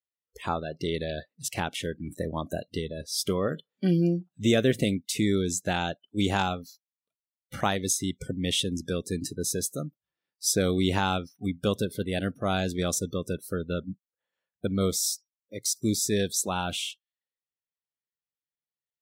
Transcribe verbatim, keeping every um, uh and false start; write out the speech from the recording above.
how that data is captured and if they want that data stored. Mm-hmm. The other thing too is that we have privacy permissions built into the system. So we have, we built it for the enterprise. We also built it for the, the most exclusive slash